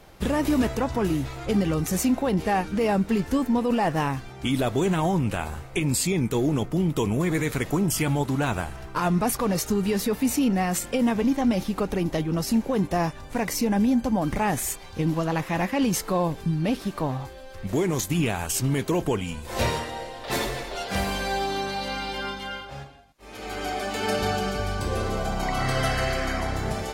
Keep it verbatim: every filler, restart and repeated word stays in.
Radio Metrópoli, en el once cincuenta de amplitud modulada. Y La Buena Onda, en ciento uno punto nueve de frecuencia modulada. Ambas con estudios y oficinas en Avenida México treinta y uno cincuenta, Fraccionamiento Monraz, en Guadalajara, Jalisco, México. Buenos días, Metrópoli.